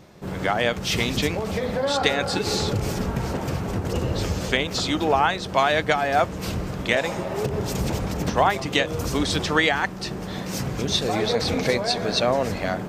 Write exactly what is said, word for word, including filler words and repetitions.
Nagaev changing stances. Some feints utilized by Nagaev. Getting, trying to get Busa to react. Busa using some feints of his own here.